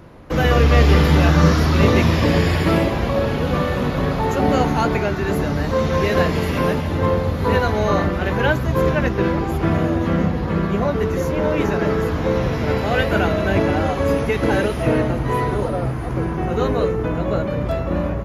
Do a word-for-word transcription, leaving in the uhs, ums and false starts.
よイメージですね。クリニックちょっとはーって感じですよね。見えないですよね。っていうのもあれフランスで作られてるんですけど、日本って地震多いじゃないですか。倒れたら危ないから家帰ろうって言われたんですけど、どうも頑張ったみたいで